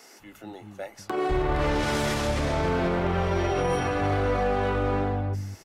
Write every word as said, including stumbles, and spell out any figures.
View from me. Thanks.